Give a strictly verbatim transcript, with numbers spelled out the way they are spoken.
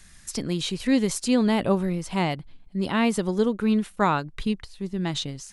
Instantly she threw the steel net over his head, and the eyes of a little green frog peeped through the meshes.